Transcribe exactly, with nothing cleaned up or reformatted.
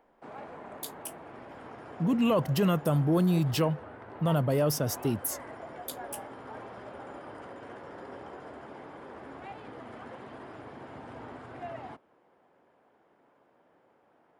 Goodluck Jonathan bụ onye Ijaw nọ na Bayelsa steeti.